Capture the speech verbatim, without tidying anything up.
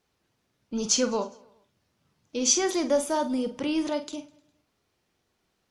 Ничего, исчезли досадные призраки.